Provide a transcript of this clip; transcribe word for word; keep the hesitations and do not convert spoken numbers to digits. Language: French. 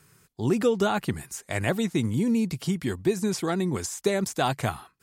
Legal documents and everything you need to keep your business running with Stamps dot com.